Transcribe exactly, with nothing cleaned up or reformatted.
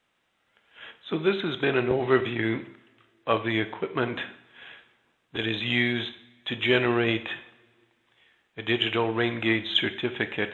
So this has been an overview of the equipment that is used to generate a digital rain gauge certificate